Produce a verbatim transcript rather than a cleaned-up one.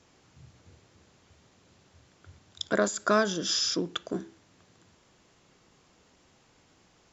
расскажешь шутку